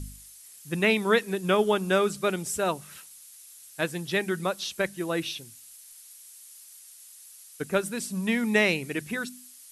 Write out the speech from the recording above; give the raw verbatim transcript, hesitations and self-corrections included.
The name written that no one knows but himself has engendered much speculation. Because this new name, it appears